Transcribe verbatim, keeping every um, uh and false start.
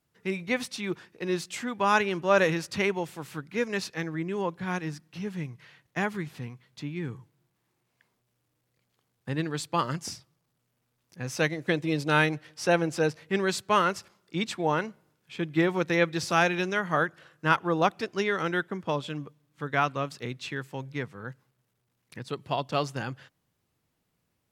He gives to you in his true body and blood at his table for forgiveness and renewal. God is giving everything to you. And in response, as Second Corinthians nine seven says, in response, each one should give what they have decided in their heart, not reluctantly or under compulsion, for God loves a cheerful giver. That's what Paul tells them.